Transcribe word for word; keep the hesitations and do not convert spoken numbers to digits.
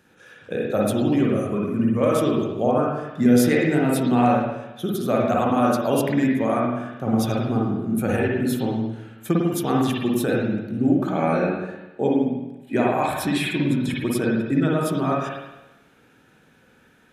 Dann Sony oder Universal oder Warner, die ja sehr international sozusagen damals ausgelegt waren. Damals hatte man ein Verhältnis von fünfundzwanzig Prozent lokal und ja, achtzig, fünfundsiebzig Prozent international.